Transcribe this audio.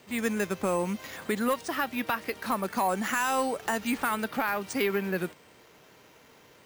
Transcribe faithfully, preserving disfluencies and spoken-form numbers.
You in Liverpool. We'd love to have you back at Comic-Con. How have you found the crowds here in Liverpool?